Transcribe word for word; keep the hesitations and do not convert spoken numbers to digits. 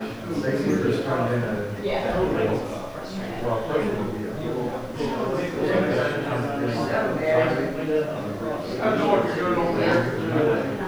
Yeah. I know what you're doing over there.